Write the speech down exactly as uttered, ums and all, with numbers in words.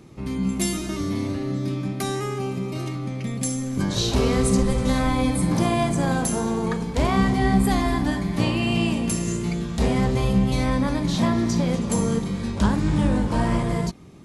Cheers to the nights and days of old, the beggars and the thieves, living in an enchanted wood under a violet